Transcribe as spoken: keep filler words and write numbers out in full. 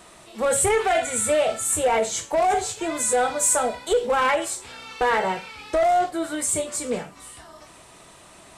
Você vai dizer se as cores que usamos são iguais para todos os sentimentos.